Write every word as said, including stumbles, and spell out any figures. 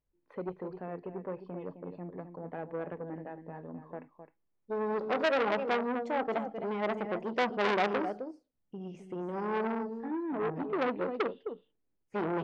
series te gusta ver? ¿Qué tipo de géneros, por ejemplo? Como para poder recomendarte algo mejor. Mm, Otra que me gustó mucho, que la estrené ahora hace poquito, es White Lotus. Y si no... Ah, ¿viste White Lotus? Sí, me